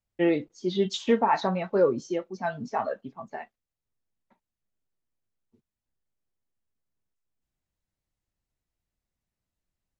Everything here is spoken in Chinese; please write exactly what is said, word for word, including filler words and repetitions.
就是其实吃法上面会有一些互相影响的地方在。